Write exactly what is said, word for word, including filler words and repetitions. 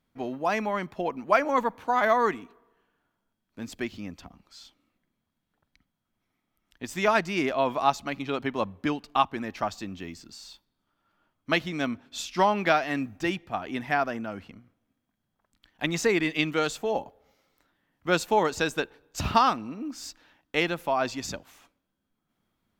way more important, way more of a priority than speaking in tongues. It's the idea of us making sure that people are built up in their trust in Jesus, making them stronger and deeper in how they know him. And you see it in, in verse four. Verse four, it says that tongues edifies yourself.